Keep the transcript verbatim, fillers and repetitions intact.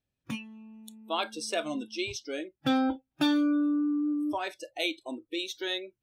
five to seven on the G string, five to eight on the B string,